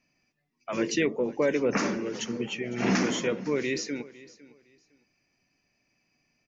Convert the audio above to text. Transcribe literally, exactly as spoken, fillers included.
Abakekwa uko ari batanu bacumbikiwe mu idosho ya Polisi mu